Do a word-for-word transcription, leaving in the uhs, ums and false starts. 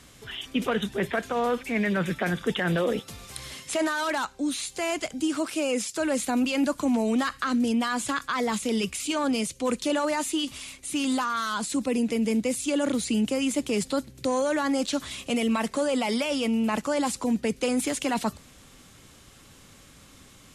y por supuesto a todos quienes nos están escuchando hoy. Senadora, usted dijo que esto lo están viendo como una amenaza a las elecciones. ¿Por qué lo ve así? Si la superintendente Cielo Rusinque dice que esto todo lo han hecho en el marco de la ley, en el marco de las competencias que la facultad